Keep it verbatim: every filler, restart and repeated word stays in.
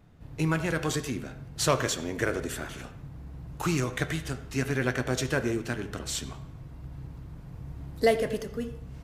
In maniera positiva. So che sono in grado di farlo. Qui ho capito di avere la capacità di aiutare il prossimo. L'hai capito qui?